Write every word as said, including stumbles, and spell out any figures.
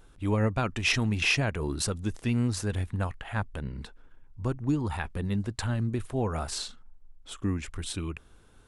You are about to show me shadows of the things that have not happened, but will happen in the time before us," Scrooge pursued.